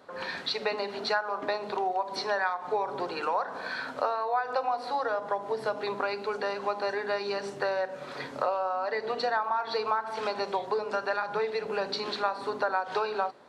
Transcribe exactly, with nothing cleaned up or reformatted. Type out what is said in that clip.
și beneficiarilor pentru obținerea acordurilor. O altă măsură propusă prin proiectul de hotărâre este reducerea marjei maxime de dobândă de la doi virgulă cinci la sută la doi la sută.